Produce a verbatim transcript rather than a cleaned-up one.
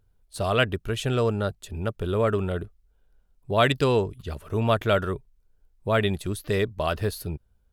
చాలా డిప్రెషన్లో ఉన్న చిన్న పిల్లవాడు ఉన్నాడు, వాడితో ఎవరూ మాట్లాడరు. వాడిని చూస్తే బాధేస్తుంది.